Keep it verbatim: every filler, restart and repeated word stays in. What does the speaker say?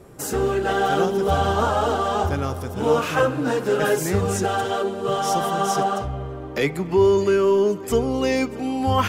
رسول الله محمد رسول الله. اقبلي وطلب محمد